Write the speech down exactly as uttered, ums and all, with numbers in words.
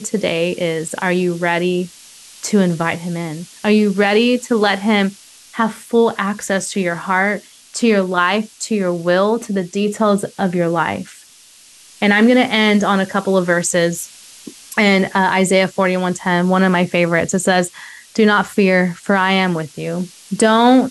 today is, are you ready to invite him in? Are you ready to let him have full access to your heart, to your life, to your will, to the details of your life? And I'm going to end on a couple of verses in uh, Isaiah forty-one ten, one of my favorites. It says, "Do not fear, for I am with you. Don't